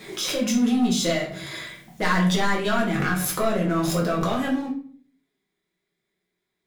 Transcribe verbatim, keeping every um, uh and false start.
چجوری میشه در جریان افکار ناخودآگاهمون